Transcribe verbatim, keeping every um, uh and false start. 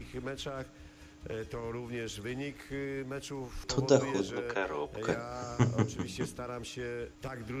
meczach. To również wynik meczów powoduje, że ja oczywiście staram się tak